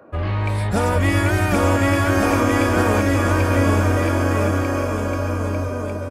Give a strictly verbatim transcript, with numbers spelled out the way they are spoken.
of you.